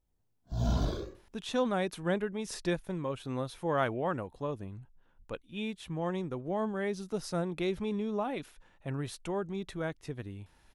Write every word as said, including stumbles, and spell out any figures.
The chill nights rendered me stiff and motionless, for I wore no clothing. But each morning the warm rays of the sun gave me new life and restored me to activity.